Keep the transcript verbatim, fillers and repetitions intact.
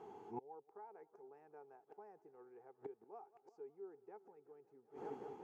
more product to land on that plant in order to have good luck. So you're definitely going to